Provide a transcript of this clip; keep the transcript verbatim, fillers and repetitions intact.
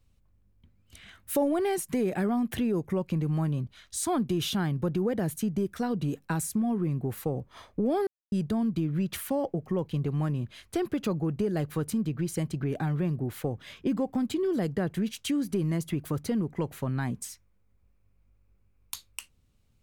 For Wednesday around three o'clock in the morning, sun dey shine but the weather still dey cloudy as small rain go fall. Once e don dey reach four o'clock in the morning, temperature go dey like fourteen degrees centigrade and rain go fall. E go continue like that reach Tuesday next week for ten o'clock for night.